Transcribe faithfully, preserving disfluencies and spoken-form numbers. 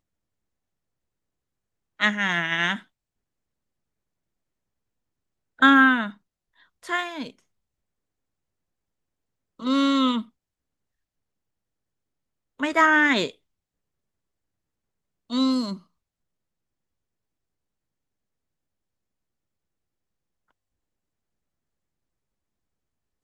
อ่าฮะอ่าใช่อืมไม่ได้อืม